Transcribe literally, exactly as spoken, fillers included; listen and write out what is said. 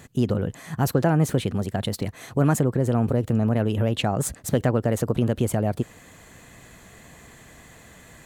idolul. Asculta la nesfârșit muzica acestuia. Urma să lucreze la un proiect în memoria lui Ray Charles, spectacol care să cuprindă piese ale artistului.